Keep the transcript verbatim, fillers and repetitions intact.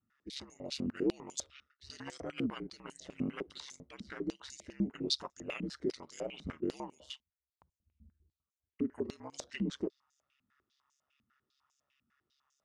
Eso no siempre vimos. Sería relevante mencionar la presión parcial de oxígeno en los capilares que rodean los alveolos. Recordemos que los capilares